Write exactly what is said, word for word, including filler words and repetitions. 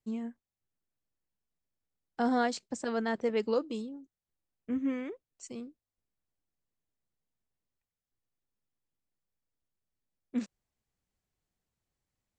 Tinha. Aham, acho que passava na T V Globinho. Uhum, sim.